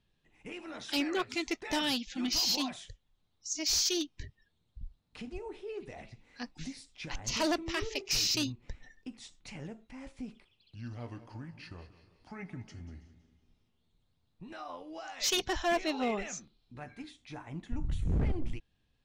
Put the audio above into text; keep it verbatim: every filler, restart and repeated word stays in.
Even a I'm not going to die from a sheep. It's a sheep. Can you hear that? A, this giant a telepathic sheep. It's telepathic. You have a creature. Bring him to me. No way. Sheep are herbivores. But this giant looks friendly.